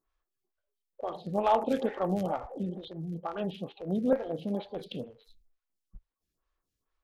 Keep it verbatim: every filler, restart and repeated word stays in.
qualsevol altre que promuga el desenvolupament sostenible de les zones pesqueres.